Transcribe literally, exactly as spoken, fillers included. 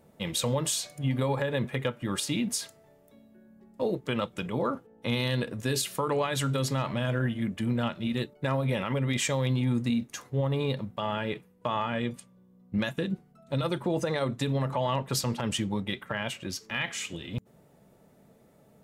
So once you go ahead and pick up your seeds, open up the door, and this fertilizer does not matter. You do not need it. Now, again, I'm going to be showing you the twenty by five method. Another cool thing I did want to call out, because sometimes you will get crashed, is actually